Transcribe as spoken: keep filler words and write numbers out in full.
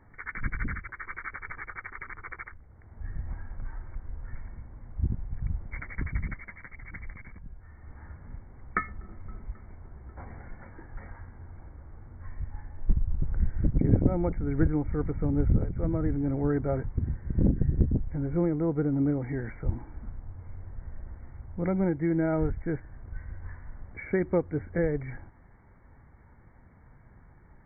Not much of the original surface on this side, so I'm not even going to worry about it. And there's only a little bit in the middle here, so what I'm going to do now is just shape up this edge